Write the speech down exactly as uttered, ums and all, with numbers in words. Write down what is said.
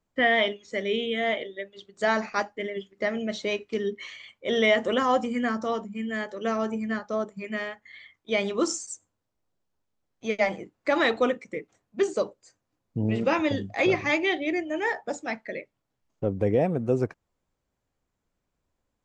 المثالية اللي مش بتزعل حد، اللي مش بتعمل مشاكل، اللي هتقولها اقعدي هنا هتقعد هنا، هتقولها اقعدي هنا هتقعد هنا. يعني بص، يعني كما يقول الكتاب بالظبط. مش مم. بعمل اي طب حاجة غير ان انا بسمع الكلام. طب ده جامد ده.